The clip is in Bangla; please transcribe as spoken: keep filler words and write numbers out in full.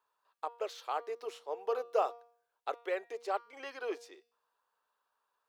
আপনার শার্টে তো সম্বরের দাগ আর প্যান্টে চাটনি লেগে রয়েছে।